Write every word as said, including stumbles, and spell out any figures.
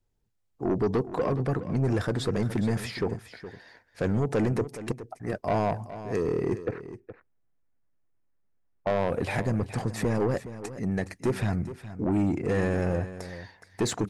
وبدقة أكبر من اللي خدوا سبعين في المية في الشغل. فالنقطة اللي أنت بتتكلم عليها آه آه، اه الحاجة ما بتاخد فيها وقت انك تفهم وتسكت